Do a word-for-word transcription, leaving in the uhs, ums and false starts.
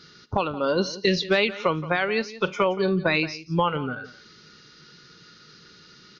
polymers is made from various petroleum-based monomers.